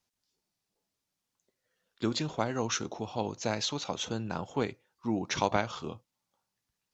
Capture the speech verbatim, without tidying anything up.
流经怀柔水库后在梭草村南汇入潮白河。